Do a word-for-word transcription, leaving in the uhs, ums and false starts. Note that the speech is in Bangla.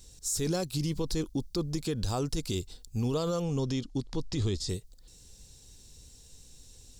সেলা গিরিপথের উত্তর দিকের ঢাল থেকে নুরানং নদীর উৎপত্তি হয়েছে।